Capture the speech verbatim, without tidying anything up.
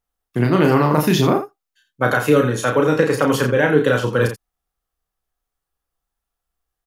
Pero no, le da un abrazo y se va. Vacaciones. Acuérdate que estamos en verano y que la superestrella